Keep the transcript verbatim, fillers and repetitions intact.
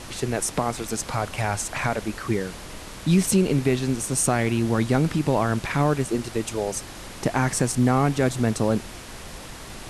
that sponsors this podcast, How to Be Queer. Youth Scene envisions a society where young people are empowered as individuals to access non-judgmental and